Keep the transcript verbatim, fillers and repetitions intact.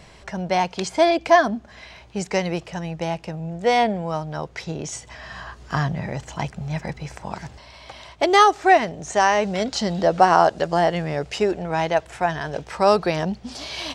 Come back. He said he'd come. He's going to be coming back, and then we'll know peace on earth like never before. And now, friends, I mentioned about Vladimir Putin right up front on the program.